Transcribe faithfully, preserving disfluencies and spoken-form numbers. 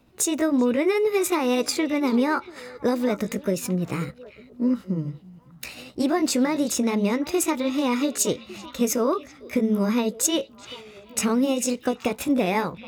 지도 모르는 회사에 출근하며 러브레터 듣고 있습니다. 음흠. 이번 주말이 지나면 퇴사를 해야 할지 계속 근무할지 정해질 것 같은데요.